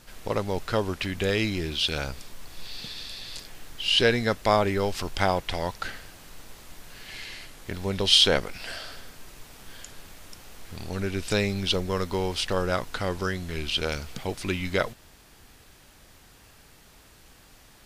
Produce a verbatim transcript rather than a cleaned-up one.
What I'm going to cover today is uh, setting up audio for Paltalk in Windows seven. And one of the things I'm going to go start out covering is uh, hopefully you got